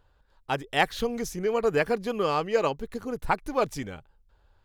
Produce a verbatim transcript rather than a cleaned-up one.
আজ একসঙ্গে সিনেমাটা দেখার জন্য আমি আর অপেক্ষা করে থাকতে পারছি না!